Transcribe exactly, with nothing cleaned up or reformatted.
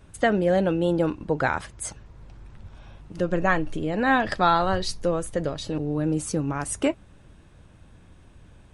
Sa Milenom Minjom Bogavac. Dobar dan, Tijana. Hvala što ste došli u emisiju Maske.